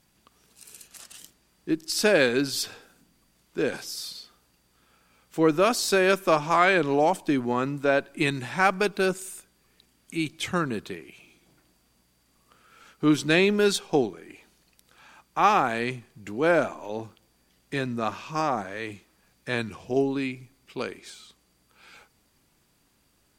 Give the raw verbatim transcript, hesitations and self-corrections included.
It says this, "For thus saith the high and lofty one that inhabiteth eternity, whose name is holy. I dwell in the high and holy place."